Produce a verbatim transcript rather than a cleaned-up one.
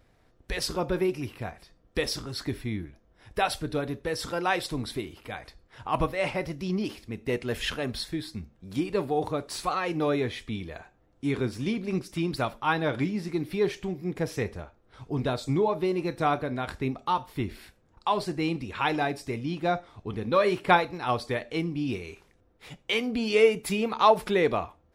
Bessere Beweglichkeit, besseres Gefühl. Das bedeutet bessere Leistungsfähigkeit. Aber wer hätte die nicht mit Detlef Schrempfs Füßen? Jede Woche zwei neue Spieler ihres Lieblingsteams auf einer riesigen vier Stunden Kassette. Und das nur wenige Tage nach dem Abpfiff. Außerdem die Highlights der Liga und die Neuigkeiten aus der N B A. N B A-Team Aufkleber.